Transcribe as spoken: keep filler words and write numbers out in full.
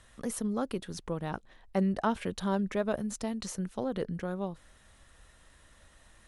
Some luggage was brought out, and after a time Drebber and Stangerson followed it and drove off.